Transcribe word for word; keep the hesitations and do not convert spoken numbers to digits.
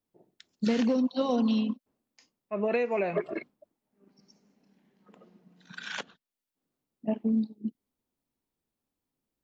Bergonzoni. Favorevole. Bergonzoni.